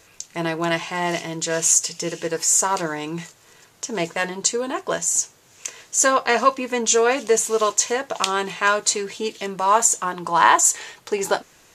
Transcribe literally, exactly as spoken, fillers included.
And I went ahead and just did a bit of soldering to make that into a necklace. So I hope you've enjoyed this little tip on how to heat emboss on glass. Please let